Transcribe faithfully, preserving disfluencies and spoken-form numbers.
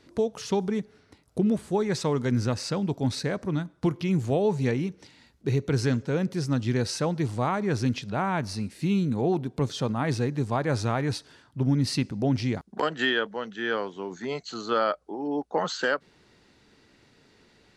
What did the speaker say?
Um pouco sobre como foi essa organização do Concepro, né? Porque envolve aí representantes na direção de várias entidades, enfim, ou de profissionais aí de várias áreas do município. Bom dia. Bom dia, bom dia aos ouvintes. Uh, o Concepro